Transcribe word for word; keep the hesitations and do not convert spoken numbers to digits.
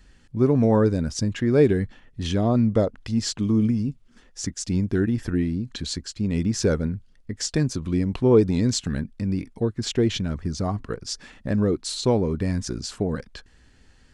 Little more than a century later, Jean-Baptiste Lully, sixteen thirty-three to sixteen eighty-seven, extensively employed the instrument in the orchestration of his operas and wrote solo dances for it.